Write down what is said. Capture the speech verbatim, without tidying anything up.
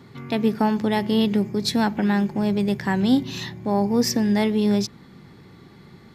टा भिखम पूरा के ढुकुछु आपण मानकु एबे देखामी बहुत सुंदर व्यू है।